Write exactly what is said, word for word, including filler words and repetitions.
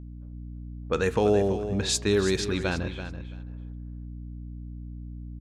but they've all mysteriously vanished.